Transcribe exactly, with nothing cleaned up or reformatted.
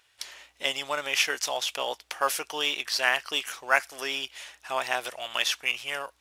And you want to make sure it's all spelled perfectly, exactly, correctly, how I have it on my screen here.